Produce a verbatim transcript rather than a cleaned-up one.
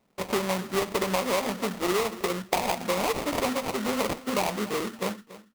Porque no dia que ele morreu, a gente viu que ele estava bem assim quando conseguiu respirar direito.